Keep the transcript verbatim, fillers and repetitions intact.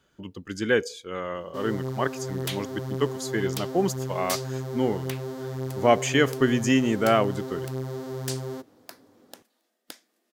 будут определять э, рынок маркетинга, может быть, не только в сфере знакомств, а ну, вообще в поведении, да, аудитории.